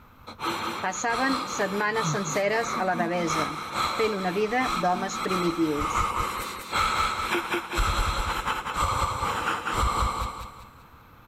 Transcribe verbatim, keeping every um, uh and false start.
Passaven setmanes senceres a la devesa, fent una vida d'homes primitius.